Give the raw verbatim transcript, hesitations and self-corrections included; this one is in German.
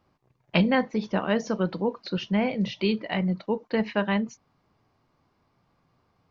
Ändert sich der äußere Druck zu schnell, entsteht eine Druckdifferenz.